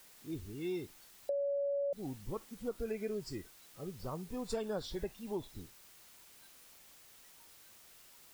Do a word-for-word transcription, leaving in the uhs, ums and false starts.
এ হে, উদ্ভট কিছু একটা লেগে রয়েছে, আমি জানতেও চাই না সেটা কি বস্তু।